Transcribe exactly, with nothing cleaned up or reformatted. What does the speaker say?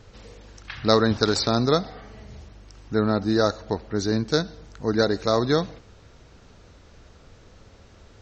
Laura Alessandra, Leonardi Jacopo presente, Ogliari Claudio,